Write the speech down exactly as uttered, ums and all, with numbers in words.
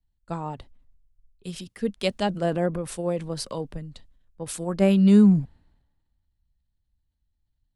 God, if he could get that letter before it was opened, before they knew.